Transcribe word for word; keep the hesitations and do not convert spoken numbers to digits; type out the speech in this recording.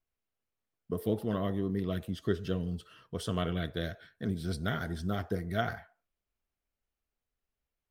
But folks want to argue with me like he's Chris Jones or somebody like that. And he's just not. He's not that guy.